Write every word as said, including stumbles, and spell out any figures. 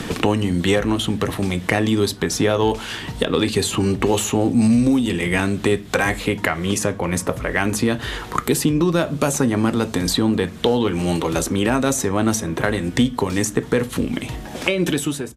otoño-invierno. Es un perfume cálido, especiado, ya lo dije, suntuoso, muy elegante, traje, camisa con esta fragancia, porque sin duda vas a llamar la atención de todo el mundo. Las miradas se van a centrar en ti con este perfume. Entre sus